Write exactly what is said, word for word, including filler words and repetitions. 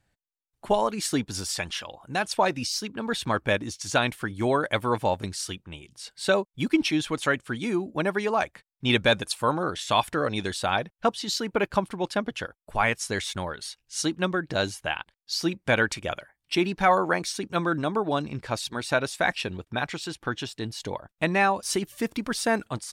Quality sleep is essential, and that's why the Sleep Number Smart Bed is designed for your ever-evolving sleep needs. So you can choose what's right for you whenever you like. Need a bed that's firmer or softer on either side? Helps you sleep at a comfortable temperature. Quiets their snores. Sleep Number does that. Sleep better together. J D Power ranks Sleep Number number one in customer satisfaction with mattresses purchased in-store. And now, save fifty percent on